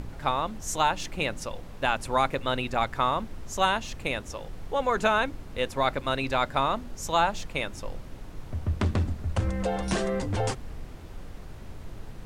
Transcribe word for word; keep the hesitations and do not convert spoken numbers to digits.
com slash cancel. That's rocketmoney.com slash cancel. One more time, it's rocketmoney.com slash cancel.